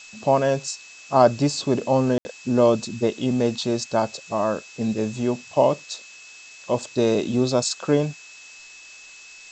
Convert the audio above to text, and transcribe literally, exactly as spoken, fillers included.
components. Uh, this will only load the images that are in the viewport of the user screen.